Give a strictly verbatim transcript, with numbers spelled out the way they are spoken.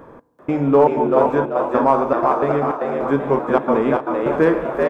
तीन लोग मस्जिद जमात अदा करेंगे, मस्जिद को नहीं करते।